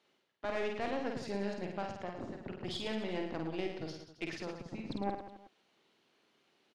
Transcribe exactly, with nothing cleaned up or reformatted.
Para evitar las acciones nefastas, se protegían mediante amuletos, exorcismo